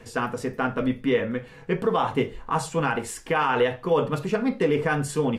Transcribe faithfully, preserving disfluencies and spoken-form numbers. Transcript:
sessanta settanta B P M e provate a suonare scale, accordi, ma specialmente le canzoni